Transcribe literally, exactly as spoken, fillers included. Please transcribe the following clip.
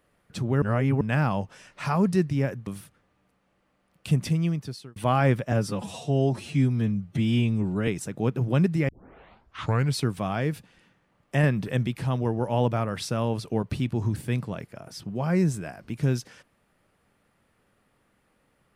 to where you are now, how did the of continuing to survive as a whole human being race, like what when did the trying to survive end and become where we're all about ourselves or people who think like us? Why is that? Because